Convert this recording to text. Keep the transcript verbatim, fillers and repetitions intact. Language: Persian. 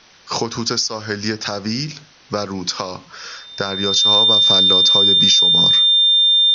خطوط ساحلی طویل و رودها، دریاچه‌ها و فلات‌های بیشمار